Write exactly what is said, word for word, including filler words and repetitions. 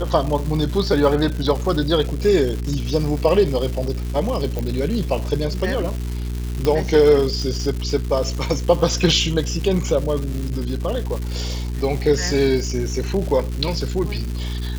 Enfin, mon, mon épouse, ça lui est arrivé plusieurs fois de dire, écoutez, il vient de vous parler, ne répondez pas à moi, répondez-lui à lui, il parle très bien espagnol. Hein. Donc, euh, c'est pas, pas, pas parce que je suis mexicaine que c'est à moi que vous deviez parler, quoi. Donc, c'est fou, quoi. Non, c'est fou, et puis...